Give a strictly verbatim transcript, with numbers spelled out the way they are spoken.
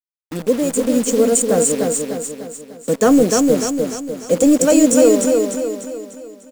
Не буду я тебе ничего рассказывать, потому что это не твое дело.